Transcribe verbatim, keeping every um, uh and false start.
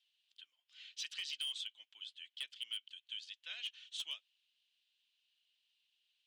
Cette résidence se compose de quatre immeubles de deux étages, soit